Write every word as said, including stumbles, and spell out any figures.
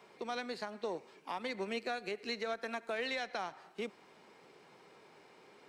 तुम्हाला मी सांगतो, आम्ही भूमिका घेतली जेव्हा त्यांना कळली आता ही